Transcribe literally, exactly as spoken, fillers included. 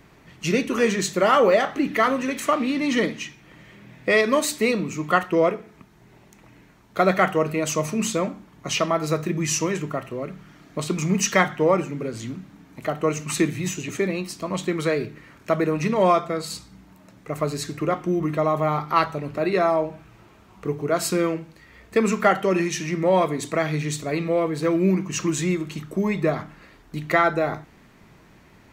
Direito registral é aplicado no direito de família, hein, gente? É, nós temos o cartório, cada cartório tem a sua função, as chamadas atribuições do cartório. Nós temos muitos cartórios no Brasil, cartórios com serviços diferentes. Então nós temos aí tabelião de notas, para fazer escritura pública, lavar ata notarial, procuração. Temos o cartório de registro de imóveis, para registrar imóveis, é o único, exclusivo, que cuida de cada